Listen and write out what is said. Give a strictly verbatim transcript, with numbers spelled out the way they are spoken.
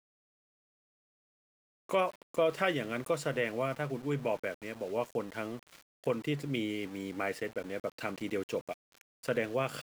ก็ก็ถ้าอย่างนั้นก็แสดงว่าถ้าคุณอุ้ยบอกแบบนี้บอกว่าคนทั้งคนที่มีมี mindset แบบนี้แบบทำทีเดียวจบอะแสดงว่า